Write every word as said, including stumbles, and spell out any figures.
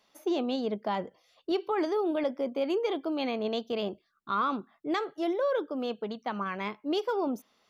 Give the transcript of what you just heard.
அவசியமே இருக்காது. இப்பொழுது உங்களுக்கு தெரிந்திருக்கும் என நினைக்கிறேன். ஆம், நம் எல்லோருக்குமே பிடித்தமான மிகவும்